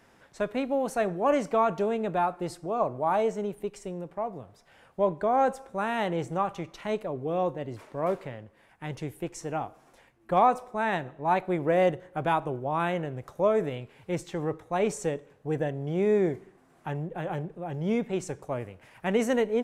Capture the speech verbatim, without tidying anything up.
So people will say, what is God doing about this world? Why isn't he fixing the problems? Well, God's plan is not to take a world that is broken and to fix it up. God's plan, like we read about the wine and the clothing, is to replace it with a new, a, a, a new piece of clothing. And isn't it interesting?